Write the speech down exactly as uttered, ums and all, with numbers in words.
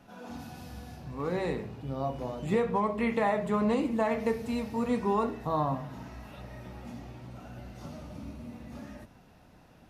वे क्या बात, ये बोटी टाइप जो नहीं लाइट लगती है पूरी गोल। हाँ